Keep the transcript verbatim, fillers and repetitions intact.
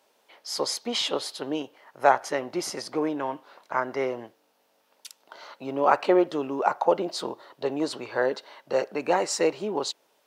suspicious to me that um, this is going on. And um, you know, Akeredolu, according to the news we heard, the, the guy said he was